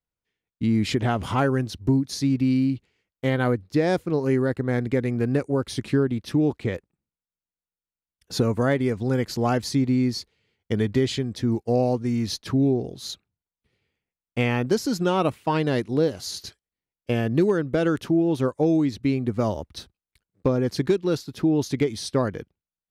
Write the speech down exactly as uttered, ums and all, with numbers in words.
You should have Hiren's Boot C D, and I would definitely recommend getting the Network Security Toolkit. So a variety of Linux Live C Ds in addition to all these tools. And this is not a finite list, and newer and better tools are always being developed, but it's a good list of tools to get you started.